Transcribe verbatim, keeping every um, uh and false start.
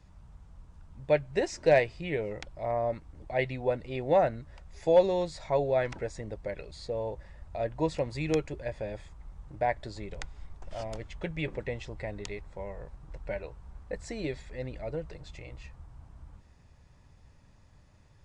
But this guy here, um, I D one A one, follows how I'm pressing the pedals. So uh, it goes from zero to F F back to zero, uh, which could be a potential candidate for the pedal. Let's see if any other things change.